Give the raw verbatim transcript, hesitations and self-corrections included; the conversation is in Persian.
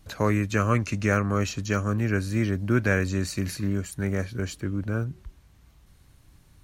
تای جهان که گرمایش جهانی را زیر دو درجه سلسیوس نگه داشته بودند